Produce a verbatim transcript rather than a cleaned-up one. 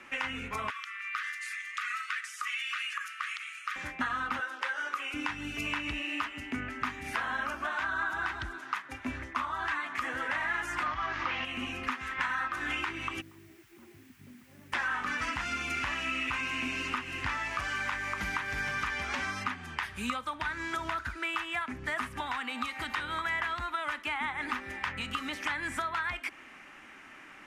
You're the one who woke me up this morning. You could do it over again. You give me strength so I